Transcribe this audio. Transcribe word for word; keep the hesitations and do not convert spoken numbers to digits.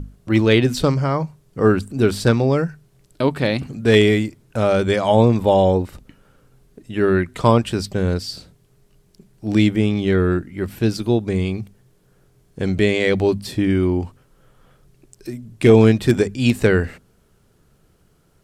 related somehow, or they're similar. Okay. They uh, they all involve your consciousness leaving your your physical being and being able to go into the ether.